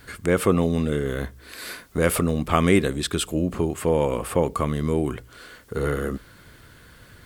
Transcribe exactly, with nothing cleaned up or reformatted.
hvad for nogle, øh, hvad for nogle parametre, vi skal skrue på for, for at komme i mål. Øh,